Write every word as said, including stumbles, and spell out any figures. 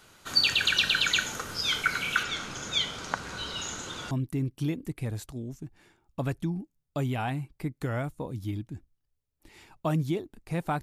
Om den glemte katastrofe, og hvad du og jeg kan gøre for at hjælpe. Og en hjælp kan faktisk